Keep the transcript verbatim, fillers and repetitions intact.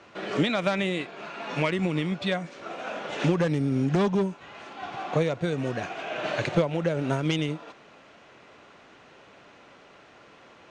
Mimi nadhani mwalimu ni mpya, muda ni mdogo, kwa hiyo apewe muda. Akipewa muda naamini